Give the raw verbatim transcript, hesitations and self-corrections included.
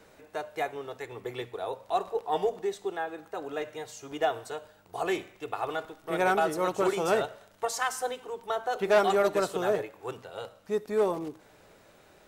त्याग्नु नत्याग्नु बेग्लै कुरा हो अर्को अमुक देशको नागरिकता उलाई त्यहाँ सुविधा हुन्छ भलै त्यो भावनात्मक प्रशासनिक रूपमा त नागरिक हो नि त के त्यो